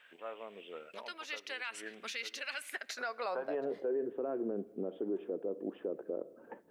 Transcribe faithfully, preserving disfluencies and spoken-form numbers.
Uważam, że... No to może jeszcze raz, pewien, może jeszcze raz zacznę oglądać. Pewien, pewien fragment naszego świata, półświadka,